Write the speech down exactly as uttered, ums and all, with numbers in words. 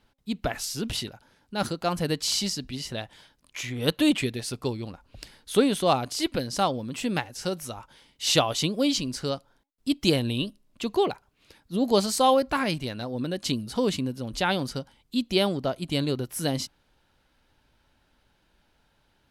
一百十匹了，那和刚才的七十比起来，绝对绝对是够用了。所以说啊，基本上我们去买车子啊，小型微型车 一点零 就够了。如果是稍微大一点的，我们的紧凑型的这种家用车 一点五 到 一点六 的自然吸